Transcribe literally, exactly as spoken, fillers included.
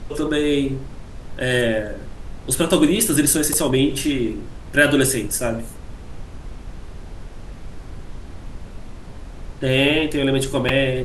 também. É, os protagonistas, eles são essencialmente pré-adolescentes, sabe? Tem, tem um elemento de comédia.